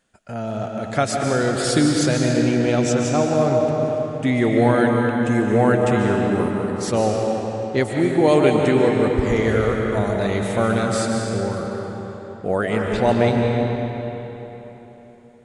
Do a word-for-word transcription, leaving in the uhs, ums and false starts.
Uh, a customer, Sue, sent in an email, says, how long do you warrant, do you warranty your work? So if we go out and do a repair on a furnace or, or in plumbing,